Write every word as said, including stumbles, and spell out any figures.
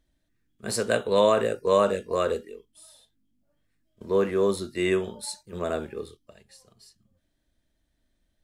Mas a dar glória, glória, glória a Deus. Glorioso Deus e maravilhoso Pai que está no céu.